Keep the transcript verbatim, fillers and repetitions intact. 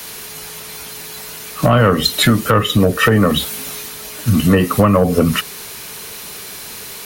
Hires two personal trainers and make one of them